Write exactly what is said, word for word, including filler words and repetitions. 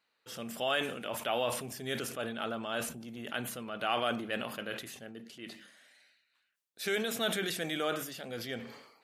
schon freuen und auf Dauer funktioniert das bei den allermeisten. Die, die ein, zwei Mal da waren, die werden auch relativ schnell Mitglied. Schön ist natürlich, wenn die Leute sich engagieren.